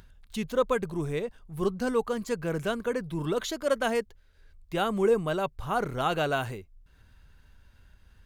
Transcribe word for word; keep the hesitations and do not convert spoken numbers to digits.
चित्रपटगृहे वृद्ध लोकांच्या गरजांकडे दुर्लक्ष करत आहेत, त्यामुळे मला फार राग आला आहे.